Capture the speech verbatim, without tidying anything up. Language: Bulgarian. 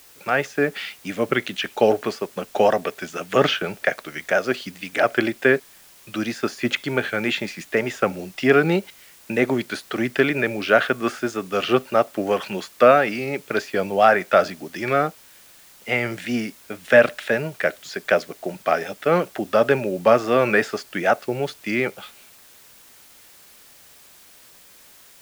петнайсет и въпреки, че корпусът на корабът е завършен, както ви казах, и двигателите, дори с всички механични системи са монтирани, неговите строители не можаха да се задържат над повърхността и през януари тази година Ем Ви Wertfen, както се казва компанията, подаде молба за несъстоятелност и